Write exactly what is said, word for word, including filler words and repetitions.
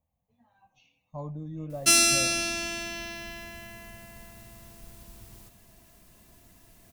How do you like her?